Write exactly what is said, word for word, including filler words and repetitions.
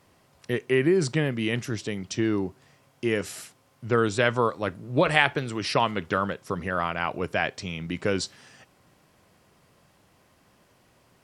it, it is going to be interesting, too, if there's ever, like, what happens with Sean McDermott from here on out with that team, because